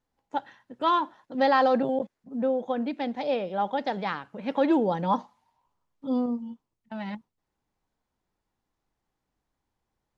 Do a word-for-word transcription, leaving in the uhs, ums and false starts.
พ ก็เวลาเราดู ดูคนที่เป็นพระเอก เราก็จะอยากให้เขาอยู่อะเนาะ อืม ใช่ไหม?